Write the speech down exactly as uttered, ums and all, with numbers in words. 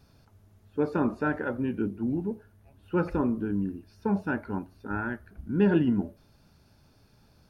soixante-cinq avenue de Douvres, soixante-deux mille cent cinquante-cinq Merlimont